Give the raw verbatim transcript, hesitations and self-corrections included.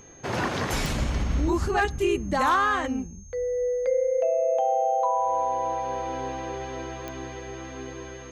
Uchwytidan!